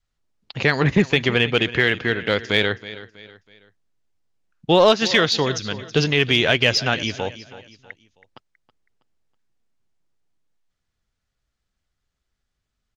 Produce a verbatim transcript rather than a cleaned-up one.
I can't really think of anybody peer-to-peer to Darth Vader. Well, let's just hear a swordsman. Doesn't need to be, I guess, not evil.